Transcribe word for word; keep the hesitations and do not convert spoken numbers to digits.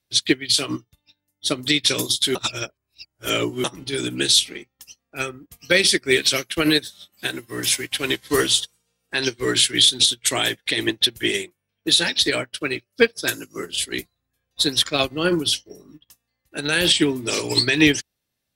just give you some some details to uh, uh, we can do the mystery. Um, basically, it's our twentieth anniversary, twenty-first anniversary since the tribe came into being. It's actually our twenty-fifth anniversary since Cloud nine was formed. And as you'll know, or many of